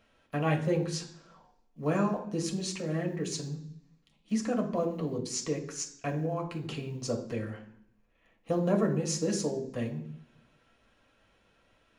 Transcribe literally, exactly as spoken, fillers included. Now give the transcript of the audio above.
And I thinks, well, this Mister Anderson, he's got a bundle of sticks and walking canes up there. He'll never miss this old thing.